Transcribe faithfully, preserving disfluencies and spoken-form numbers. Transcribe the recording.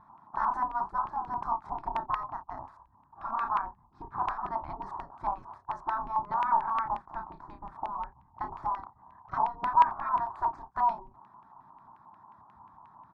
Alden was not a little taken aback at this. However, he put on an innocent face as though he had never heard of spoken to before, and said, I had never heard of such a thing.